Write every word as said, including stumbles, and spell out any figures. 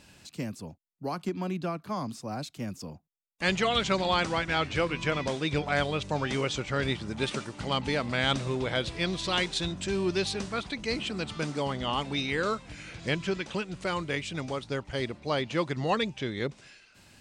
Cancel. rocketmoney.com slash cancel. And join us on the line right now, Joe DeGenova, legal analyst, former U S attorney to the District of Columbia, a man who has insights into this investigation that's been going on, we hear, into the Clinton Foundation and what's their pay to play. Joe, good morning to you.